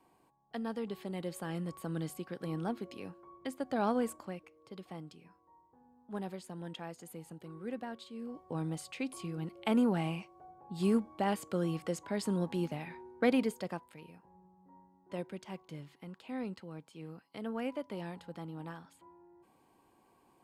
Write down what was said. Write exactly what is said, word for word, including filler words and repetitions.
Another definitive sign that someone is secretly in love with you is that they're always quick to defend you. Whenever someone tries to say something rude about you or mistreats you in any way, you best believe this person will be there, ready to stick up for you. They're protective and caring towards you in a way that they aren't with anyone else.